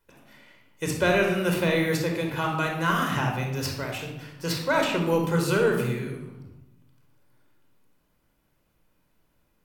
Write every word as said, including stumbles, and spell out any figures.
It's better than the failures that can come by not having discretion. Discretion will preserve you.